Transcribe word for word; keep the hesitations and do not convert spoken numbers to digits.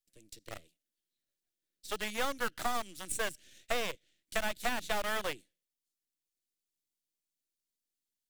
thing today. So the younger comes and says, hey, can I cash out early?